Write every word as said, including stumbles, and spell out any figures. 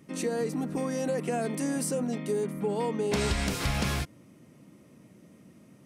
Chase my point, I can do something good for me.